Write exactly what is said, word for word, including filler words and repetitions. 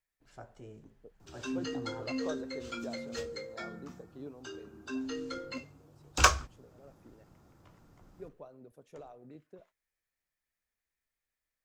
Infatti poi si vita male. La cosa che mi piace degli audit è che io non prendo alla fine. Io quando faccio l'audit